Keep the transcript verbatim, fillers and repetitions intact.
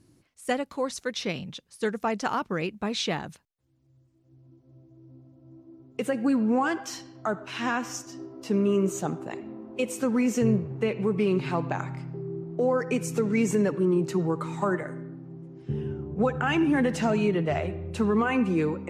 Set a course for change, certified to operate by Chev. It's like we want our past to mean something. It's the reason that we're being held back, or it's the reason that we need to work harder. What I'm here to tell you today, to remind you,